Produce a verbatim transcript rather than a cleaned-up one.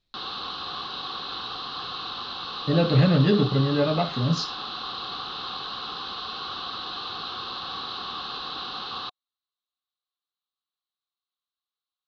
Ele é do Reino Unido? Pra mim ele era da França.